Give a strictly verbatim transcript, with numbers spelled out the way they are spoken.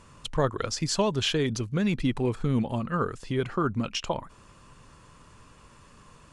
progress, he saw the shades of many people of whom on earth he had heard much talk.